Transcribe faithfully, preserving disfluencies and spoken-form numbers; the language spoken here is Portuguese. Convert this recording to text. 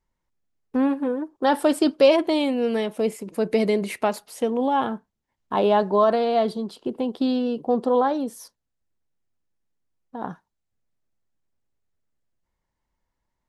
Uhum. Mas foi se perdendo, né? Foi, se, foi perdendo espaço pro celular. Aí agora é a gente que tem que controlar isso. Tá.